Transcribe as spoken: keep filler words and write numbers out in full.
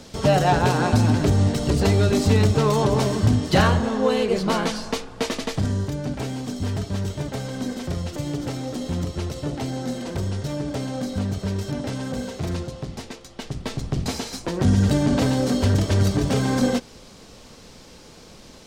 Yo sigo diciendo, ya no juegues más.